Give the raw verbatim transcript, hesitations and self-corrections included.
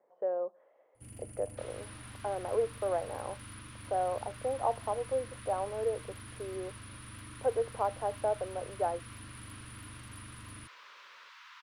so it's good for me, um, at least for right now. So I think I'll probably just download it just to put this podcast up and let you guys